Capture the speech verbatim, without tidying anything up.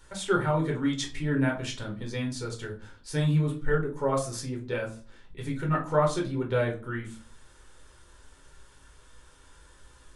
asked her how he could reach Pir Napishtim, his ancestor, saying he was prepared to cross the Sea of Death. If he could not cross it, he would die of grief.